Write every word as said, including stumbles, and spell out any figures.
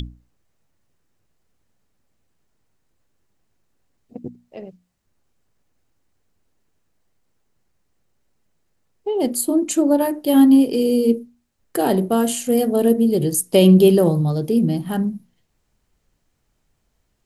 Evet. Evet, sonuç olarak yani e, galiba şuraya varabiliriz. Dengeli olmalı değil mi? Hem